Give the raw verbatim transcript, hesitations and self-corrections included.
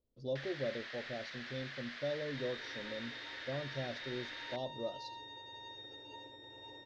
Local weather forecasting came from fellow Yorkshireman broadcaster Bob Rust.